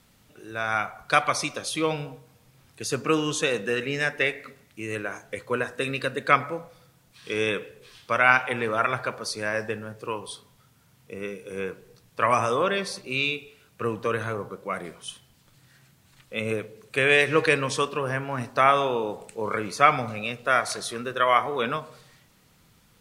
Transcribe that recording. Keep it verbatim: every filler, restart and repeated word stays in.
La capacitación que se produce desde el INATEC y de las escuelas técnicas de campo eh, para elevar las capacidades de nuestros eh, eh, trabajadores y productores agropecuarios. Eh, ¿Qué es lo que nosotros hemos estado o revisamos en esta sesión de trabajo? Bueno,